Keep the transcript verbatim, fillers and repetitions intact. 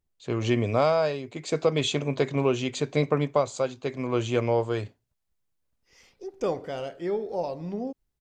Seu Gemini, o que que você tá mexendo com tecnologia? Que você tem para me passar de tecnologia nova aí? Então, cara, eu, ó, no